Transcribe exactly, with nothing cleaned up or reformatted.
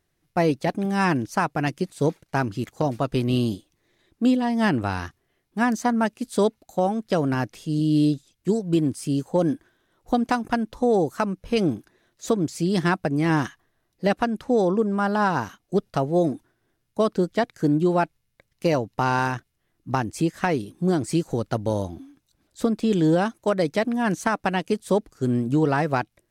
ไปจัดงานชาปนกิจศพตามหีดของประเพณีมีรายงานว่างานชาปนกิจศพของเจ้าหน้าที่ยุบินสี่คนรวมทั้งพันโทคำเพ่งส้มศรีหาปัญญาและพันโทรุ่นมาลาอุทธวงศ์ก็ถูกจัดขึ้นอยู่วัดแก้วปาบ้านสีไข่เมืองสีโคตะบองส่วนที่เหลือก็ได้จัดงานชาปนกิจศพขึ้นอยู่หลายวัด